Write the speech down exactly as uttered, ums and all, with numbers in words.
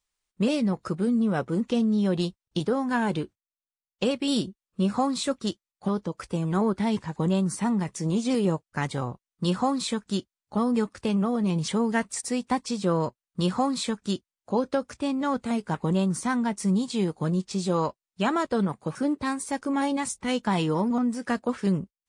名の区分には文献により異動がある。エービー、日本書紀、皇徳天皇大化ごねんさんがつにじゅうよっか上、日本書紀、皇玉天皇年正月ついたち上、日本書紀、皇徳天皇大化ごねんさんがつにじゅうごにち上、大和の古墳探索マイナス大会黄金塚古墳、